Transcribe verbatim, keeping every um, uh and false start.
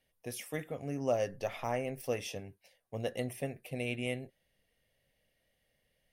This frequently led to high inflation when the infant Canadian